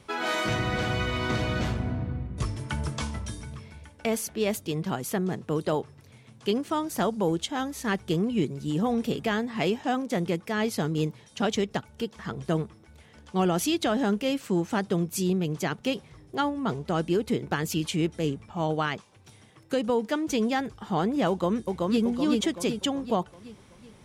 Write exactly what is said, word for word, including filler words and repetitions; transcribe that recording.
S B S 電台新聞報道，警方搜捕槍殺警員疑兇期間，喺鄉鎮嘅街上面採取突擊行動。俄羅斯再向基輔發動致命襲擊，歐盟代表團辦事處被破壞。據報金正恩罕有咁應邀出席中國